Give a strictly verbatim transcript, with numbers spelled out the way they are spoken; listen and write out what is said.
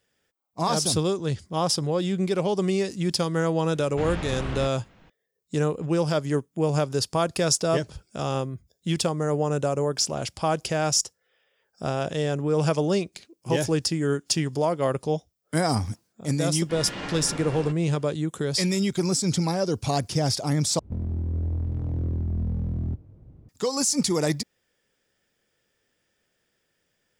Awesome. Absolutely. Awesome. Well, you can get a hold of me at utah marijuana dot org, and, uh, you know, we'll have your, we'll have this podcast up, yep. um, utah marijuana dot org slash podcast. Uh, and we'll have a link hopefully yeah. to your, to your blog article. Yeah. And uh, then that's you, the best place to get a hold of me. How about you, Chris? And then you can listen to my other podcast. I am so go listen to it. I do.